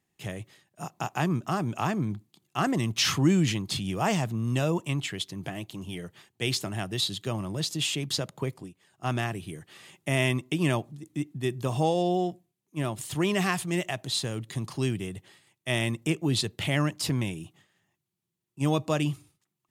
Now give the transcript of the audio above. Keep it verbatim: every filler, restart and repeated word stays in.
Okay, uh, I'm I'm I'm I'm an intrusion to you. I have no interest in banking here based on how this is going. Unless this shapes up quickly, I'm out of here. And you know, the, the, the whole you know three and a half minute episode concluded, and it was apparent to me. You know what, buddy?